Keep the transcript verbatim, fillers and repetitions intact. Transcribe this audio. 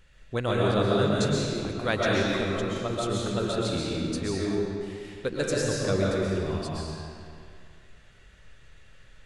When I was unlearned, I gradually crawled closer and closer to you until... But let us not go into the past now.